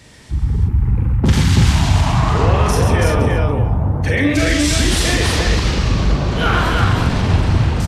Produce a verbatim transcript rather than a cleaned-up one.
天外水星